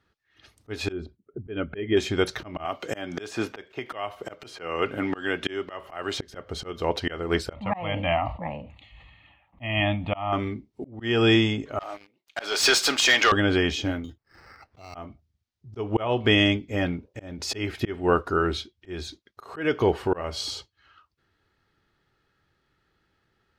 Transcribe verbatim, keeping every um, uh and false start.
which has been a big issue that's come up. And this is the kickoff episode, and we're going to do about five or six episodes altogether. At least that's our right. plan now. Right. And um, really, um, as a systems change organization, um, the well-being and, and safety of workers is critical for us